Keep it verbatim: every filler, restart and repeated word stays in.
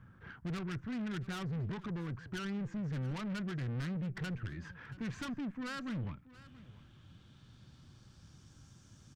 With over three hundred thousand bookable experiences in one hundred ninety countries, there's something for everyone.